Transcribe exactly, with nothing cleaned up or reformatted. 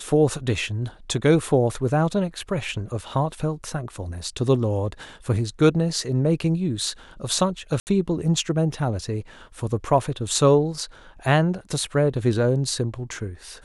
fourth edition, to go forth without an expression of heartfelt thankfulness to the Lord for his goodness in making use of such a feeble instrumentality for the profit of souls and the spread of his own simple truth.